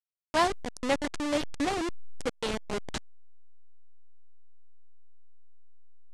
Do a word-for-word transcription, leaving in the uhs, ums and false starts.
Well, it's never too late to learn.